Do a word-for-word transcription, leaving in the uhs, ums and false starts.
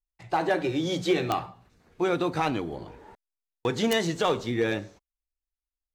大家给个意见嘛，不要都看着我。我今天是召集人，